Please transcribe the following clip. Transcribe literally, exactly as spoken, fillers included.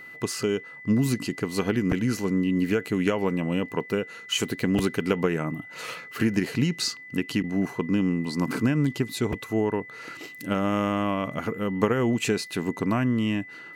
Описи музики, яке взагалі не лізло ні, ні в яке уявлення моє про те, що таке музика для баяна. Фрідріх Ліпс, який був одним з натхненників цього твору, бере участь в виконанні